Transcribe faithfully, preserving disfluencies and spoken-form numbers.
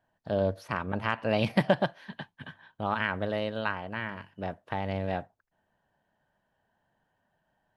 เออสามบรรทัดอะไรเงี้ยเราอ่านไปเลยหลายหน้าแบบภายในแบบ